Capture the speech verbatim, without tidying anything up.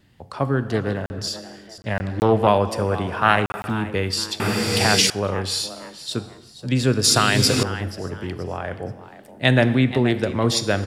covered dividends and low volatility, high fee-based cash flows. So these are the signs that we're looking for to be reliable. And then we believe that most of them